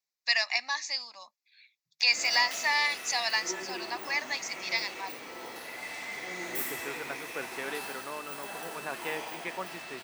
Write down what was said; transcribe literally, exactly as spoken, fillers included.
pero es más seguro que se lanzan, se abalanzan sobre una cuerda y se tiran al mar. Es que esto suena súper chévere, pero no, no, no, ¿cómo? O sea, ¿qué, ¿en qué consiste?